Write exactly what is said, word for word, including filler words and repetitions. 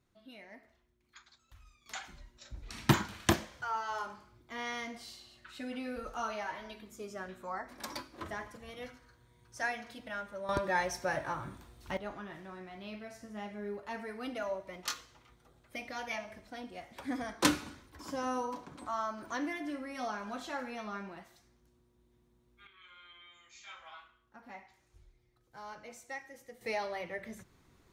here. Um, and should we do, oh yeah, and you can see zone four is activated. Sorry to keep it on for long, guys, but um, I don't want to annoy my neighbors because I have every, every window open. Thank God they haven't complained yet. So, um, I'm going to do re-alarm. What should I re-alarm with? Mm, Chevron. Okay. Uh, expect this to fail later because